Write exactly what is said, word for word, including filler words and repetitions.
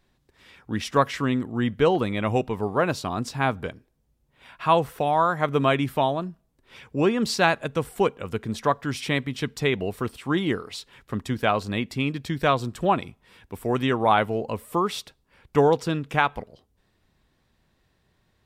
Restructuring, rebuilding, and a hope of a renaissance have been. How far have the mighty fallen? Williams sat at the foot of the Constructors' Championship table for three years, from two thousand eighteen to two thousand twenty, before the arrival of First Dorilton Capital.